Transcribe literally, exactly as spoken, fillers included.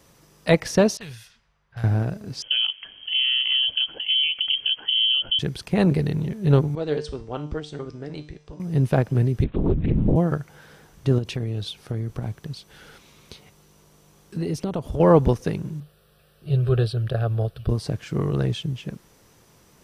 excessive uh, can get in you, you know, whether it's with one person or with many people. In fact, many people would be more deleterious for your practice. It's not a horrible thing in Buddhism to have multiple sexual relationships.